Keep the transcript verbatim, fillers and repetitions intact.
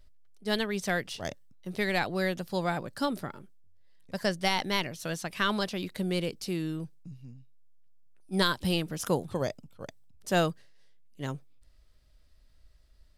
done the research, right, and figured out where the fluoride would come from, yeah. because that matters. So it's like, how much are you committed to mm-hmm. not paying for school? Correct, correct. So, you know,